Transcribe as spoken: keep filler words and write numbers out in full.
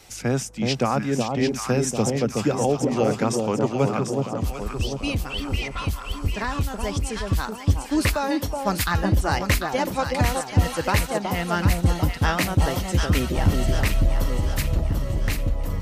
fest, die Stadien stehen fest, das Quartier auch, unser Gast heute, Robert Hansson. dreihundertsechzig Grad. Fußball von allen Seiten. Der Podcast mit Sebastian Hellmann und dreihundertsechzig Media.